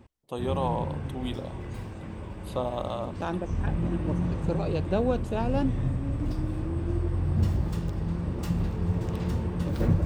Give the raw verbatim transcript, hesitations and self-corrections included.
طيارة طويلة. ف انت عندك حق، انا موافقك في رايك دوت فعلا.